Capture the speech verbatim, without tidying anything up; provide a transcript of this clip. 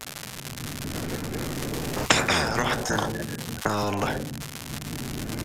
رحت اه والله.